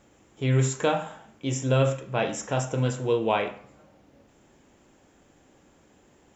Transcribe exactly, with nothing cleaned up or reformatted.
Hiruscar is loved by its customers worldwide